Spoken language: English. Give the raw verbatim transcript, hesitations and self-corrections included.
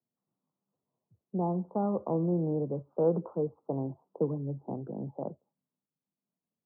Mansell only needed a third-place finish to win the championship.